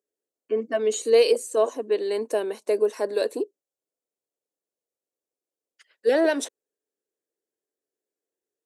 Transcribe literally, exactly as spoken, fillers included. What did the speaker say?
أنت مش لاقي الصاحب اللي أنت محتاجه لحد دلوقتي؟ لا، لا، لا مش